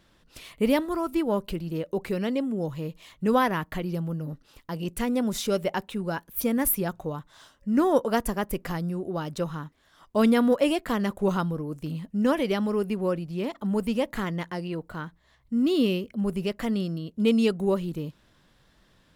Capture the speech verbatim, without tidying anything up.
Rĩrĩa mũrũthi wokĩrire ũkĩona nĩ muohe nĩ warakarire mũno, agĩta nyamũ ciothe akiuga, ciana ciakwa, nũũ gatagatĩ kanyu wanjoha? O nyamũ ĩgĩkana kuoha mũrũthi, no rĩrĩa mũrũthi woririe, mũthige kana agĩũka. Niĩ mũthige kanini nĩ niĩ nguohire.